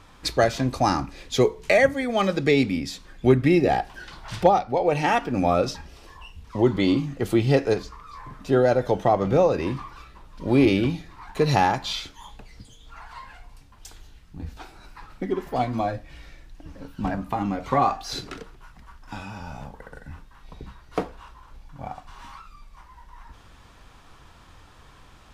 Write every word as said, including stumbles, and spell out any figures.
expression clown. So every one of the babies would be that. But what would happen was, would be, if we hit the theoretical probability, we could hatch. I'm gonna find my, my find my props. Uh, where? Wow.